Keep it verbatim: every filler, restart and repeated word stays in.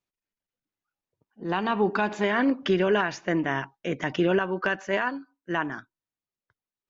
Lana bukatzean kirola hasten da, eta kirola bukatzean, lana.